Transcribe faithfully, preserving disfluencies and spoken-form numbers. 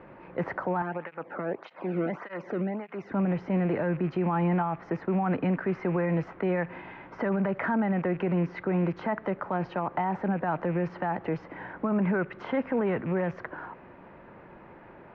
It's a collaborative approach. Mm-hmm. And so, so many of these women are seen in the O B G Y N offices. We want to increase awareness there. So when they come in and they're getting screened, to check their cholesterol, ask them about their risk factors. Women who are particularly at risk